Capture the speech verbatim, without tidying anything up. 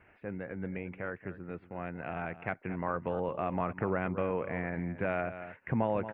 and the, and the main characters in this one, uh, Captain Marvel, uh, Monica Rambeau, and uh, Kamala